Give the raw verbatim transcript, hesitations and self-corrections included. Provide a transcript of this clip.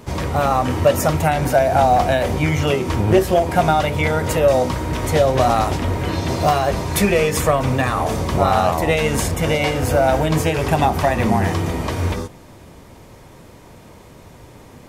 Um, but sometimes I uh, uh, usually mm-hmm. this won't come out of here till till uh, uh, two days from now. Wow. Uh, today's today's uh, Wednesday. It'll come out Friday morning.